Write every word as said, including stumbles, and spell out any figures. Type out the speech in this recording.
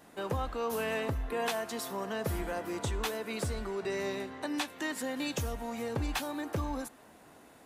Walk away, girl, I just wanna be right with you every single day. And if there's any trouble, yeah, we coming through it.